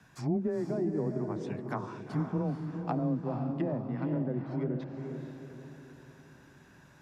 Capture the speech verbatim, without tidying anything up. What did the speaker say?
두 개가 이게 어디로 갔을까? 김초롱 아나운서와 함께 이 학년다리 두 개를